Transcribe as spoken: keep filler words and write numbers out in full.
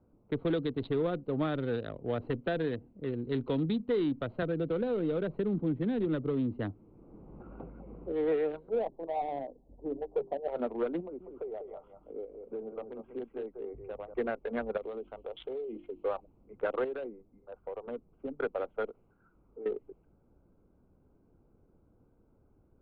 ¿Qué fue lo que te llevó a tomar o aceptar el, el convite y pasar del otro lado y ahora ser un funcionario en la provincia? Eh, mira, fue una, tuve muchos años en el ruralismo y dieciséis años. Eh, desde el dos mil siete que, que arranqué en Ateneas de la Rural de Santa Fe, hice toda mi carrera y, y me formé siempre para ser... Eh,